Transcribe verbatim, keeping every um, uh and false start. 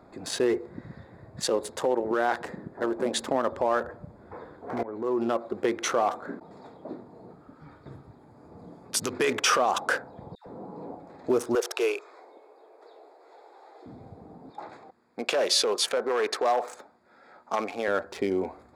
You can see. So it's a total wreck. Everything's torn apart. And we're loading up the big truck. It's the big truck with lift gate. Okay, so it's February twelfth. I'm here to